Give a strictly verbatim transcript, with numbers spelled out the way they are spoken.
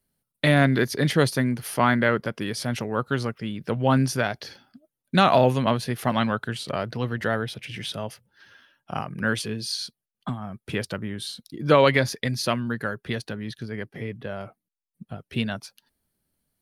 And it's interesting to find out that the essential workers, like the the ones that, not all of them, obviously frontline workers, uh, delivery drivers such as yourself, um, nurses, uh, P S Ws, though I guess in some regard P S Ws because they get paid uh, uh, peanuts.